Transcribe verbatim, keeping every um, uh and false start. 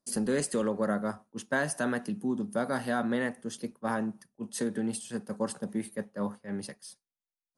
Tegemist on tõesti olukorraga, kus Päästeametil puudub väga hea menetluslik vahend kutsetunnistuseta korstnapühkijate ohjamiseks.